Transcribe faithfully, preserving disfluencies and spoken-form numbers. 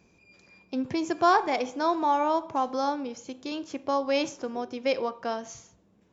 in principle there is no moral problem with seeking cheaper ways to motivate workers